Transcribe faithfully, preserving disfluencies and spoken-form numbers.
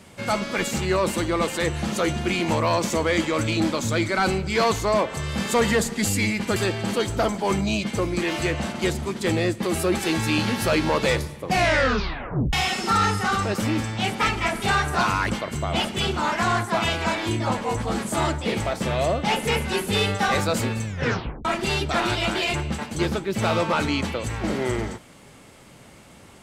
Tan precioso, yo lo sé, soy primoroso, bello, lindo, soy grandioso, soy exquisito, soy tan bonito, miren bien, y escuchen esto, soy sencillo y soy modesto. Hermoso, pues sí. Es tan gracioso, ay, por favor. Es primoroso, bello, lindo, boconzote. ¿Qué pasó? Es exquisito, eso sí. Bonito, miren bien. Y eso que he estado malito. Mm.